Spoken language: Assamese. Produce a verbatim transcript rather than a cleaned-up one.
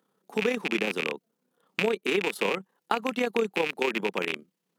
খুবেই সুবিধাজনক। মই এই বছৰ আগতীয়াকৈ কম কৰ দিব পাৰিম।